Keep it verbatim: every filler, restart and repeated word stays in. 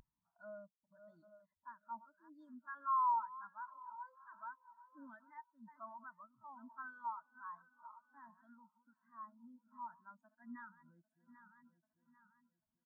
เออปกติแต่เขาก็คือยิ้มตลอดแบบว่าโอ๊ยแบบว่าหัวแทบถึงโตะแบบว่าโค้งตลอดไปแต่สรุปสุดท้ายรีพอร์ตเราจะกระหน่ำเลยจ้า